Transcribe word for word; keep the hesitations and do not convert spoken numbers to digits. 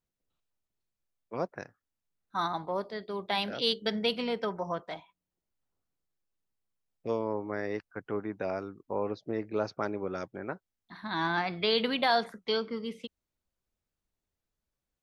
बहुत है। हाँ बहुत है, दो टाइम यार एक बंदे के लिए तो बहुत है। तो मैं एक कटोरी दाल और उसमें एक गिलास पानी बोला आपने ना? हाँ डेढ़ भी डाल सकते हो क्योंकि सी-